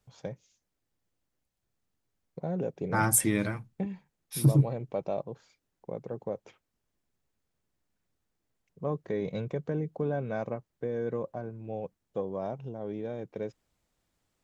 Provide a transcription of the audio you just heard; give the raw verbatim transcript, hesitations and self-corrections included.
No sé. Ah, le atiné. Así era. Vamos empatados. Cuatro a cuatro. Ok, ¿en qué película narra Pedro Almodóvar la vida de tres